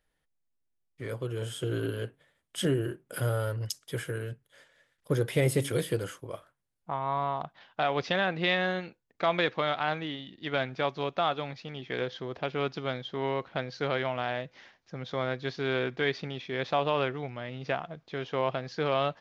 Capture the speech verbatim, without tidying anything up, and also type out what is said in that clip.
学或者是智，嗯、就是或者偏一些哲学的书吧。啊，哎，我前两天刚被朋友安利一本叫做《大众心理学》的书，他说这本书很适合用来，怎么说呢，就是对心理学稍稍的入门一下，就是说很适合